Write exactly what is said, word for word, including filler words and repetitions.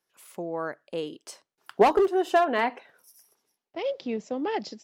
four eight. Welcome to the show, Nick. Thank you so much. It's